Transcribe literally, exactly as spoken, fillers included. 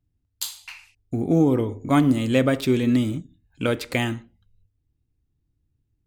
Uhuru gonye i leb acholi ni loc ken.